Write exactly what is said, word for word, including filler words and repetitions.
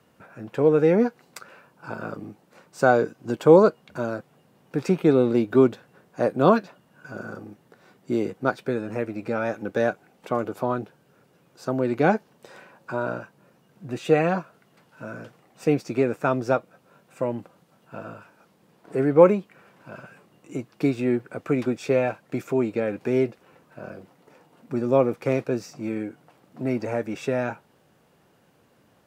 and toilet area. Um, so the toilet, uh, particularly good at night. Um, yeah, much better than having to go out and about trying to find somewhere to go. Uh, the shower uh, seems to get a thumbs up from uh, everybody. Uh, it gives you a pretty good shower before you go to bed. Uh, with a lot of campers, you need to have your shower